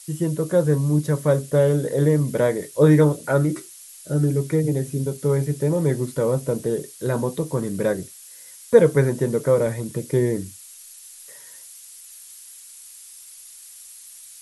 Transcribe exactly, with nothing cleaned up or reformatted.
sí siento que hace mucha falta el, el embrague. O digamos, a mí, a mí lo que viene siendo todo ese tema me gusta bastante la moto con embrague. Pero pues entiendo que habrá gente que,